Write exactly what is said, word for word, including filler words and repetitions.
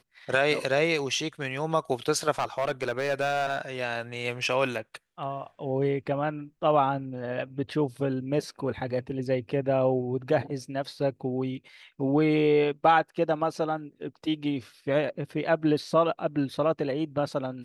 رايق رايق وشيك من يومك، وبتصرف على الحوار الجلابية ده، يعني مش هقول لك. اه، وكمان طبعا بتشوف المسك والحاجات اللي زي كده وتجهز نفسك و... وبعد كده مثلا بتيجي في في قبل الصلاة قبل صلاة العيد مثلا